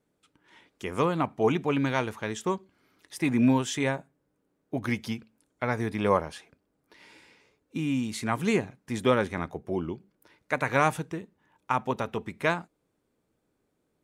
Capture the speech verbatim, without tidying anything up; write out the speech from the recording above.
Και εδώ ένα πολύ πολύ μεγάλο ευχαριστώ στη δημόσια Ουγγρική ραδιοτηλεόραση. Η συναυλία της Ντόρας Γιαννακοπούλου καταγράφεται από τα τοπικά